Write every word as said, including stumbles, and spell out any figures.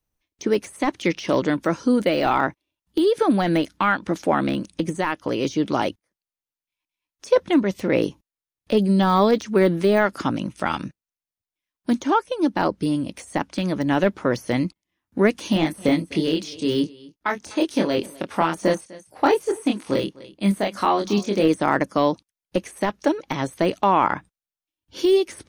to accept your children for who they are, even when they aren't performing exactly as you'd like. Tip number three, acknowledge where they're coming from. When talking about being accepting of another person, Rick Hanson, P H D, articulates the process quite succinctly in Psychology Today's article, Accept Them as They Are. He explains